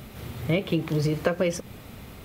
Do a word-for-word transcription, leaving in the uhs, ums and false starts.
né, que inclusive está com esse